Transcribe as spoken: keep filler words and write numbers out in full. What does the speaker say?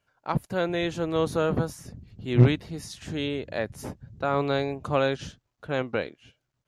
After National Service, he read history at Downing College, Cambridge.